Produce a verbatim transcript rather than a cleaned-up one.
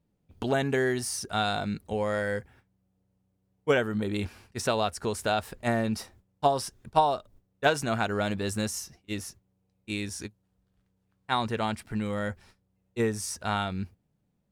blenders um, or whatever, maybe. They sell lots of cool stuff. And Paul's, Paul does know how to run a business. He's, he's a talented entrepreneur, is um,